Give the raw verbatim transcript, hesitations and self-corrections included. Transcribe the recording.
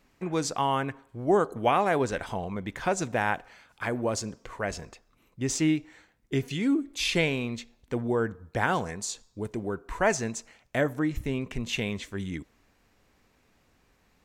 was on work while I was at home, and because of that, I wasn't present. You see, if you change the word balance with the word presence, everything can change for you.